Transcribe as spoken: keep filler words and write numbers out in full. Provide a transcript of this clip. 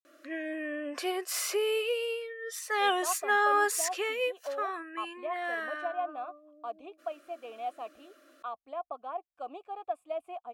And it seems there is no escape for me now. कर्मचाऱ्यांना अधिक पैसे देण्यासाठी आपला पगार कमी करत असल्याचे